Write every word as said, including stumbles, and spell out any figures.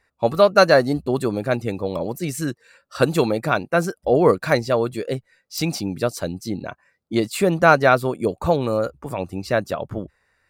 我不知道大家已经多久没看天空了，我自己是很久没看，但是偶尔看一下，我就觉得哎、欸，心情比较沉静啊。也劝大家说，有空呢，不妨停下脚步，